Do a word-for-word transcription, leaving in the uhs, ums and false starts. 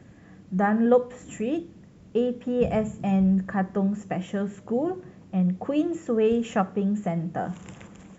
Dunlop Street A P S N Katong Special School and Queensway Shopping Centre